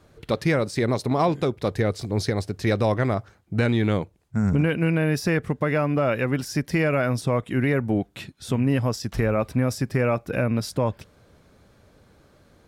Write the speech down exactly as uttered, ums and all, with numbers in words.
uppdaterad senast. De har alltid uppdaterats de senaste tre dagarna. Then you know. Mm. Men nu, nu när ni säger propaganda, jag vill citera en sak ur er bok som ni har citerat. Ni har citerat en stat